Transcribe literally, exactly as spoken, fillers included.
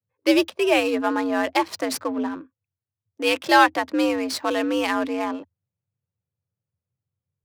Det viktiga är ju vad man gör efter skolan. Det är klart att Mirish håller med Auriel.